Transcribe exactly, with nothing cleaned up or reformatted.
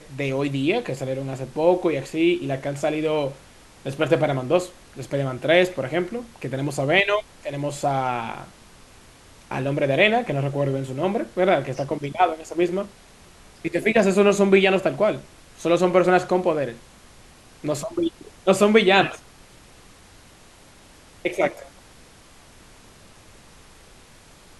de hoy día, que salieron hace poco y así, y las que han salido después de Spider-Man dos, de Spider-Man tres, por ejemplo, que tenemos a Venom, tenemos a al Hombre de Arena, que no recuerdo bien su nombre, ¿verdad? Que está combinado en esa misma. Y te fijas, esos no son villanos tal cual, solo son personas con poderes, no son, vi- no son villanos. Exacto.